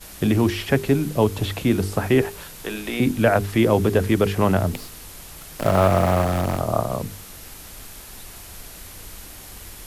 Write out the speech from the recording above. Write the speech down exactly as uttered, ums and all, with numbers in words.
اللي هو الشكل أو التشكيل الصحيح اللي لعب فيه أو بدأ فيه برشلونة أمس. آه